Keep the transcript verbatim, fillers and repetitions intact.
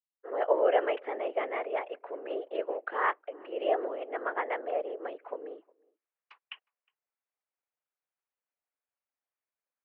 Ũhũra maita na igana rĩa ikũmi ĩgũka ngiri ĩmwe na magana merĩ ma ikũmi.